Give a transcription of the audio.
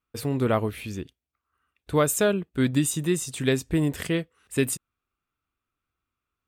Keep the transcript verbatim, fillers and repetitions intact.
façon de la refuser. Toi seul peux décider si tu laisses pénétrer cette